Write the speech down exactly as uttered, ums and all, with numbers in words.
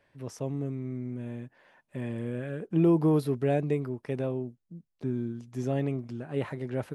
بصمم آه، آه، لوجوز وبراندنج وكده، والديزايننج لأي حاجة جرافيك